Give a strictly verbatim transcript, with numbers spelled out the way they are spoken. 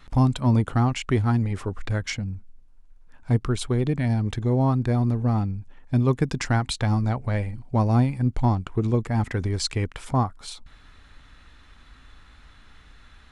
Pont only crouched behind me for protection. I persuaded Am to go on down the run and look at the traps down that way, while I and Pont would look after the escaped fox.